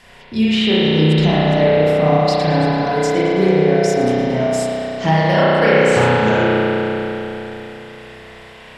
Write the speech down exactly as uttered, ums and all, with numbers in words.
You should leave town there before it's traffic lights. They really are something else. Hello, Chris.